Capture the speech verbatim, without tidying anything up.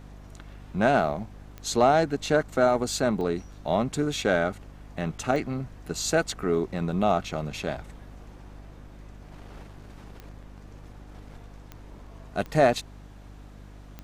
Now, slide the check valve assembly onto the shaft and tighten the set screw in the notch on the shaft. Attach